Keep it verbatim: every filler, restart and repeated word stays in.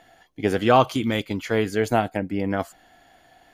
Because if y'all keep making trades, there's not going to be enough